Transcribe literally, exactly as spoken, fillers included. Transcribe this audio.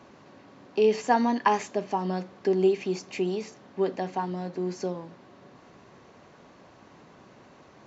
If someone asked the farmer to leave his trees, would the farmer do so?